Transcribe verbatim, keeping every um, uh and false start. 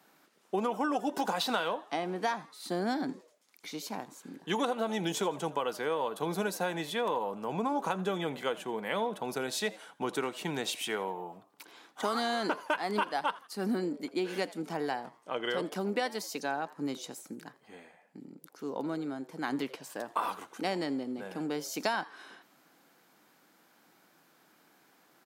오늘 홀로 호프 가시나요? 아닙니다. 저는 그렇지 않습니다. 육오삼삼님 눈치가 엄청 빠르세요. 정선혜 사연이죠. 너무너무 감정 연기가 좋으네요. 정선혜 씨 모쪼록 힘내십시오. 저는 아닙니다. 저는 얘기가 좀 달라요. 아, 그래요? 전 경비 아저씨가 보내주셨습니다. 예. 음, 그 어머님한테는 안 들켰어요. 아, 그렇군요. 네네네네. 네. 경비 아저씨가